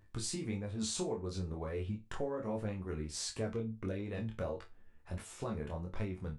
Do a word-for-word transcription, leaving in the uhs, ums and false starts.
Perceiving that his sword was in the way, he tore it off angrily, scabbard, blade, and belt, and flung it on the pavement.